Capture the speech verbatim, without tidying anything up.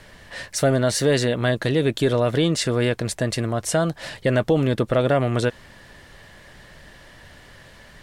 С вами на связи моя коллега Кира Лаврентьева, я Константин Мацан. Я напомню, эту программу мы